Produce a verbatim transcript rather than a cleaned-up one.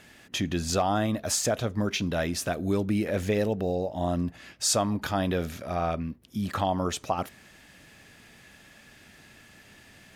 to design a set of merchandise that will be available on some kind of um, e-commerce platform.